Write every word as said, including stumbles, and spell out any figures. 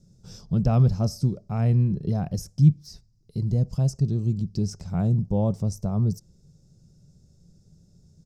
Und damit hast du ein, ja, es gibt, in der Preiskategorie gibt es kein Board, was damit